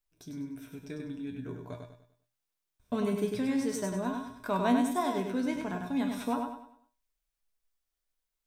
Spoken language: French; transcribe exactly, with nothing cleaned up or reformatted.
qui me flottait au milieu de l'eau, quoi. On était curieuse de savoir, quand Vanessa avait posé pour la première fois,